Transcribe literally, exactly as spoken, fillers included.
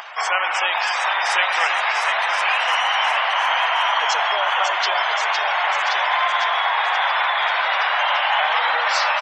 seven six, six three. It's a third major. It's a third major.